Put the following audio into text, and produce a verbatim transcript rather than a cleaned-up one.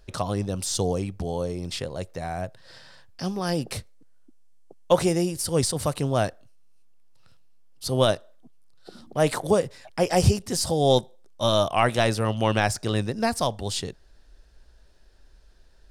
calling them soy boy and shit like that. I'm like, okay, they eat soy, so fucking what? So what? Like, what? I, I hate this whole, uh, our guys are more masculine. And that's all bullshit.